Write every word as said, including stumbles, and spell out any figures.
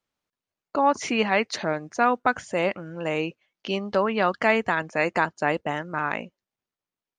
嗰次喺長洲北捨五里見到有雞蛋仔格仔餅賣